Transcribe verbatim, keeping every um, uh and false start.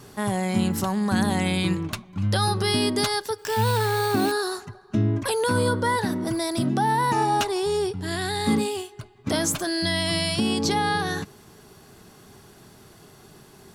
For mine, don't be difficult. I know you better than anybody. That's the nature.